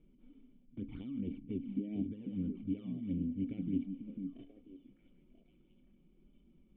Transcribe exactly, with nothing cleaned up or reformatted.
The town is, is yeah, very young and we got this